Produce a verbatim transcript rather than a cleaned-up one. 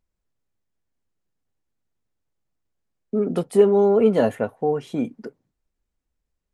うん、どっちでもいいんじゃないですか。コーヒー。ど